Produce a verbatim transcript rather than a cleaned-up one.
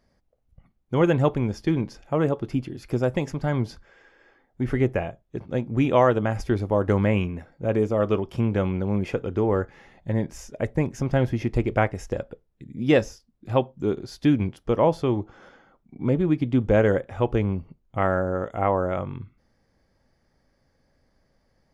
More than helping the students, how do I help the teachers? Because I think sometimes we forget that. It, like we are the masters of our domain. That is our little kingdom when we shut the door. And it's, I think sometimes we should take it back a step. Yes, help the students, but also maybe we could do better at helping our, our, um,